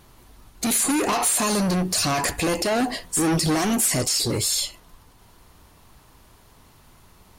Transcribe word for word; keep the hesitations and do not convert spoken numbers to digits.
Die früh abfallenden Tragblätter sind lanzettlich.